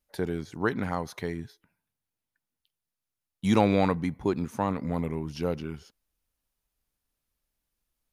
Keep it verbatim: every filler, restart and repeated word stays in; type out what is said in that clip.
to this Rittenhouse case, you don't want to be put in front of one of those judges